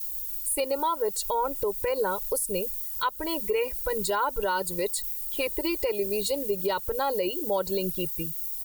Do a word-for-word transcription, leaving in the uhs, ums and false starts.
Cinema ਵਿੱਚ ਆਉਣ ਤੋਂ ਪਹਿਲਾਂ ਉਸਨੇ ਆਪਣੇ ਗ੍ਰਹਿ ਪੰਜਾਬ ਰਾਜ ਵਿੱਚ ਖੇਤਰੀ ਟੈਲੀਵਿਜ਼ਨ ਵਿਗਿਆਪਨਾਂ ਲਈ ਮਾਡਲਿੰਗ ਕੀਤੀ।